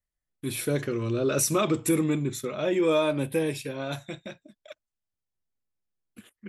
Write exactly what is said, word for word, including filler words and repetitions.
مش فاكر ولا الاسماء بتطير مني بسرعه. ايوه ناتاشا.